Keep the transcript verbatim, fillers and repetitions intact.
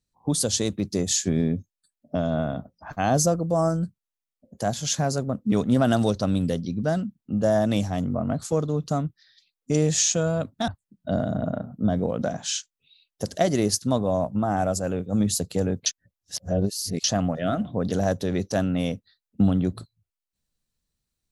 húszas építésű házakban, társasházakban, jó, nyilván nem voltam mindegyikben, de néhányban megfordultam, és ja, megoldás. Tehát egyrészt maga már az elő, a műszaki előkészítés sem olyan, hogy lehetővé tenné mondjuk